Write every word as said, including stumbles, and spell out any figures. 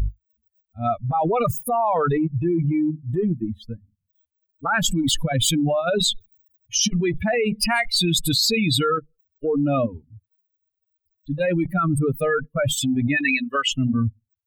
Uh, by what authority do you do these things? Last week's question was, should we pay taxes to Caesar or no? Today we come to a third question beginning in verse number